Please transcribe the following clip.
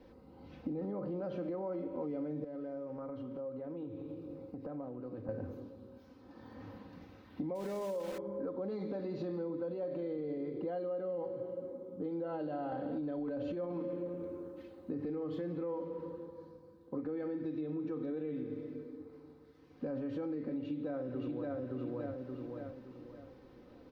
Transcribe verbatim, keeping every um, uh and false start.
Y en el mismo gimnasio que voy, obviamente a él le ha dado más resultado que a mí, está Mauro, que está acá. Y Mauro lo conecta y le dice, me gustaría que, que Álvaro venga a la inauguración de este nuevo centro, porque obviamente tiene mucho que ver el, la asociación de Canillita del Uruguay.